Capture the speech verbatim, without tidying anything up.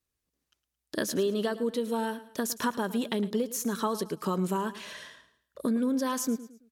Das weniger Gute war, dass Papa wie ein Blitz nach Hause gekommen war, und nun saßen